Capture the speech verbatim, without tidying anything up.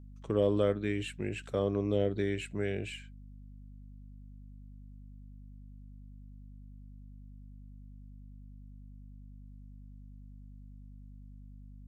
Kurallar değişmiş, kanunlar değişmiş.